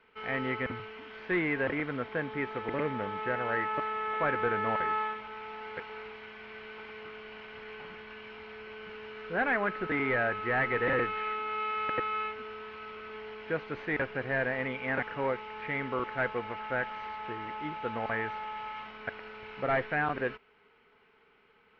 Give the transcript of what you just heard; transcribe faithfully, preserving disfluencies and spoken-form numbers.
and you can see that even the thin piece of aluminum generates quite a bit of noise. Then I went to the uh, jagged edge just to see if it had any anechoic chamber type of effects to eat the noise, but I found that